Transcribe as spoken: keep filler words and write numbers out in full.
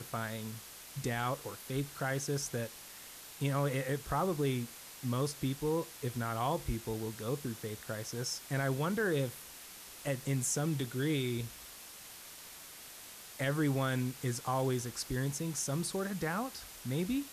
defying doubt or faith crisis that, you know, it, it probably most people, if not all people, will go through faith crisis. And I wonder if at, in some degree, everyone is always experiencing some sort of doubt, maybe?